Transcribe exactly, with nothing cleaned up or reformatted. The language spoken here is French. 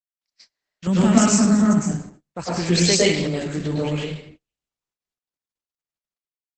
J'en parle sans crainte, parce que je sais qu'il n'y a plus de danger.